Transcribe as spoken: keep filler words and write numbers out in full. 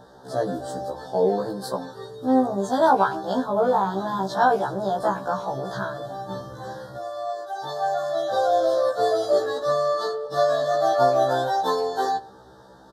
真係完全就好輕鬆。嗯，而且呢個環境好靚咧，所有飲嘢真係覺得好嘆。